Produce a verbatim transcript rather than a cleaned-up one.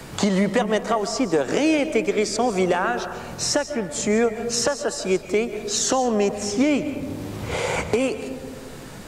qui lui permettra aussi de réintégrer son village, sa culture, sa société, son métier. Et